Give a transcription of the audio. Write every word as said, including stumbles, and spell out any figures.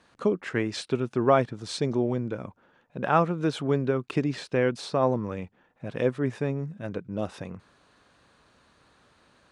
Coat-tree stood at the right of the single window, and out of this window Kitty stared solemnly at everything and at nothing.